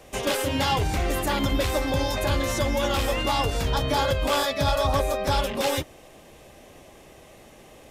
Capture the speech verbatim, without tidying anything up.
Stressing out, it's time to make a move, time to show what I'm about. I gotta grind, gotta hustle, gotta go.